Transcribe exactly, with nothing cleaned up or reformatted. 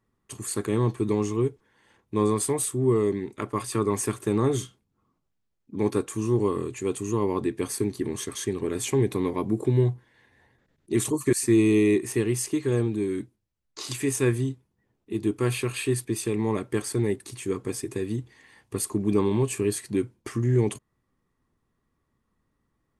Je trouve ça quand même un peu dangereux, dans un sens où, euh, à partir d'un certain âge, bon, t'as toujours, euh, tu vas toujours avoir des personnes qui vont chercher une relation, mais t'en auras beaucoup moins. Et je trouve que c'est, c'est risqué quand même de kiffer sa vie et de pas chercher spécialement la personne avec qui tu vas passer ta vie, parce qu'au bout d'un moment, tu risques de plus en